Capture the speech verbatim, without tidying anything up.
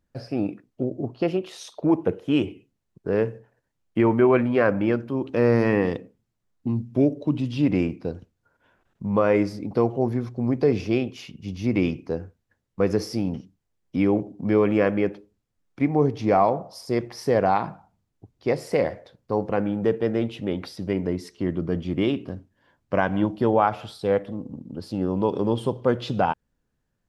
Assim, o, o que a gente escuta aqui, né? E o meu alinhamento é um pouco de direita, mas então eu convivo com muita gente de direita, mas assim, eu, meu alinhamento primordial sempre será o que é certo. Então, para mim, independentemente se vem da esquerda ou da direita, para mim o que eu acho certo, assim, eu não, eu não sou partidário.